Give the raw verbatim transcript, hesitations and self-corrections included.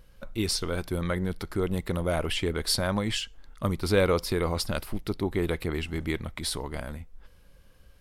Észrevehetően megnőtt a környéken a városi évek száma is, amit az erre a célra használt futtatók egyre kevésbé bírnak kiszolgálni.